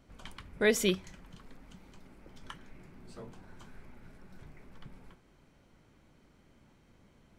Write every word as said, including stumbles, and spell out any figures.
Where is he? So.